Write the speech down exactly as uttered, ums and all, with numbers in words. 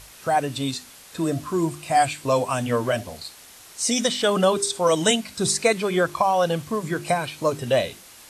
strategies to improve cash flow on your rentals. See the show notes for a link to schedule your call and improve your cash flow today.